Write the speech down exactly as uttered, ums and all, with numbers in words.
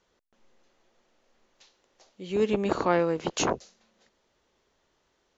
юрий михайлович